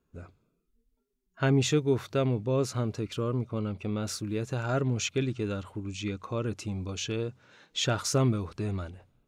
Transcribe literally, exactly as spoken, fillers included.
همیشه گفتم و باز هم تکرار میکنم که مسئولیت هر مشکلی که در خروجی کار تیم باشه شخصا به عهده منه.